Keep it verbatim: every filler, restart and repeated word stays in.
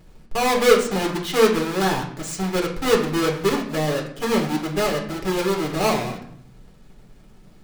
All this made the children laugh to see what appeared to be a big vat of candy develop into a little dog.